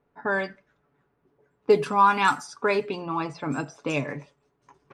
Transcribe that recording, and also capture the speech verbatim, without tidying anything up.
heard the drawn-out scraping noise from upstairs.